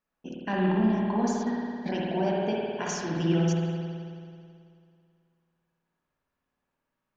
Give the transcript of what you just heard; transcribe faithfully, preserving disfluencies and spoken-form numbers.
Alguna cosa recuerde a su Dios.